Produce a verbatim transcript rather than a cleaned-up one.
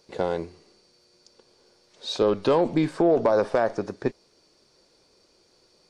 kind. So don't be fooled by the fact that the pitch